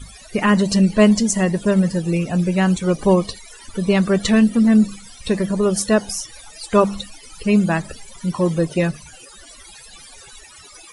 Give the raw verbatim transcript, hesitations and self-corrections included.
The adjutant bent his head affirmatively and began to report, but the Emperor turned from him, took a couple of steps, stopped, came back, and called Berthier.